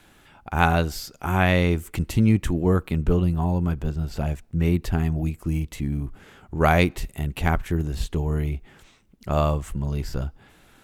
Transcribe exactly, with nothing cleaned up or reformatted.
As I've continued to work in building all of my business, I've made time weekly to write and capture the story of Melissa.